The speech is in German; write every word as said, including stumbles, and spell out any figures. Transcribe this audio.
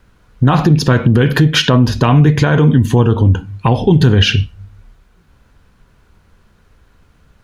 Nach dem Zweiten Weltkrieg stand Damenbekleidung im Vordergrund, auch Unterwäsche.